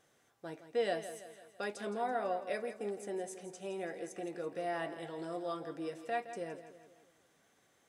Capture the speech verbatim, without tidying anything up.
like this, by tomorrow everything that's in this container is going to go bad and it'll no longer be effective.